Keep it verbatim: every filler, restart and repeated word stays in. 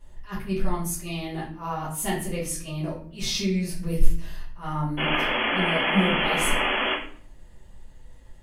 acne-prone skin, uh, sensitive skin, or issues with um, you know, more basic